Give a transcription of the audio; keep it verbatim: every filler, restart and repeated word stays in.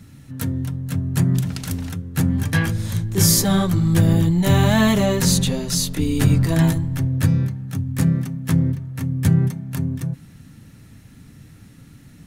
The summer night has just begun.